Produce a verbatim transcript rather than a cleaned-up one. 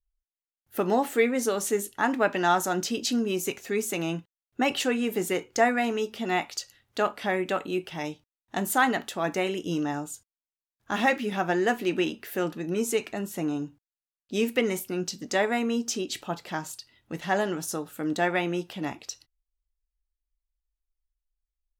For more free resources and webinars on teaching music through singing, make sure you visit do re mi connect dot co dot u k and sign up to our daily emails. I hope you have a lovely week filled with music and singing. You've been listening to the Do Re Mi Teach podcast with Helen Russell from Do Re Mi Connect.